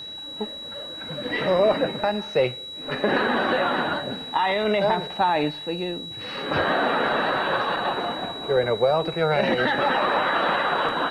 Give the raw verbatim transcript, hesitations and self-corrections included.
Oh, fancy. I only um, have thighs for you. You're in a world of your own.